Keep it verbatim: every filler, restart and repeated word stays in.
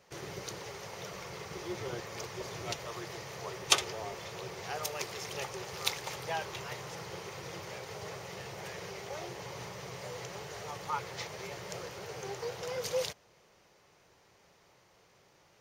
Usually this is not covered before you get washed. So I don't like this connected front. Yeah, I can something you can do that for it. I'll pocket it.